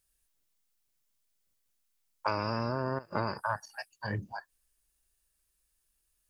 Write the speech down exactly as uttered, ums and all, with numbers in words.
อ่าอ่าอ่าใช่ใช่ใช่